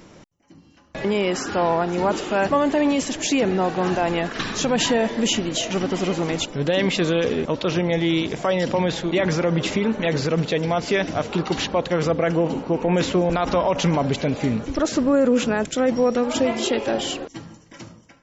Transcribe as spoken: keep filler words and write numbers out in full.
Nie jest to ani łatwe, momentami nie jest też przyjemne oglądanie. Trzeba się wysilić, żeby to zrozumieć. Wydaje mi się, że autorzy mieli fajny pomysł, jak zrobić film, jak zrobić animację, a w kilku przypadkach zabrakło pomysłu na to, o czym ma być ten film. Po prostu były różne. Wczoraj było dobrze i dzisiaj też.